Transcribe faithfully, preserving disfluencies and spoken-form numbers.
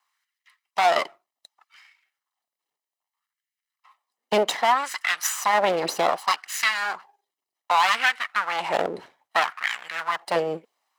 But in terms of serving yourself, like, so, well, I have a rehab background. I worked in